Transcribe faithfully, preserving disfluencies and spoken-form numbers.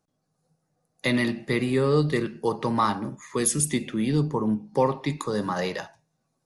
En el período del otomano fue sustituido por un pórtico de madera.